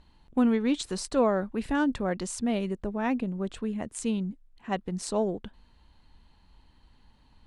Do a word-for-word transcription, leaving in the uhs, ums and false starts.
When we reached the store, we found to our dismay that the wagon which we had seen had been sold.